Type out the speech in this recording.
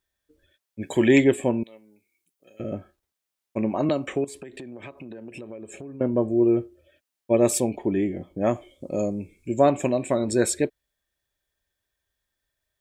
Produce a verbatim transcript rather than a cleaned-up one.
ein Kollege von, äh, von einem anderen Prospect, den wir hatten, der mittlerweile Full-Member wurde, war das so ein Kollege. Ja? Ähm, wir waren von Anfang an sehr skeptisch.